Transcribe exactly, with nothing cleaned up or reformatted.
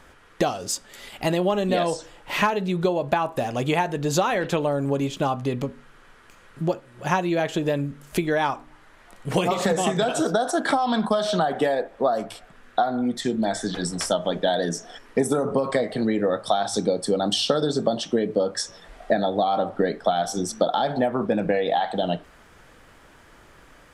does. And they want to know, yes. how did you go about that? Like, you had the desire to learn what each knob did, but what? How do you actually then figure out what okay, each knob see, that's does? A, that's a common question I get, like, on YouTube messages and stuff like that is, is there a book I can read or a class to go to? And I'm sure there's a bunch of great books and a lot of great classes, but I've never been a very academic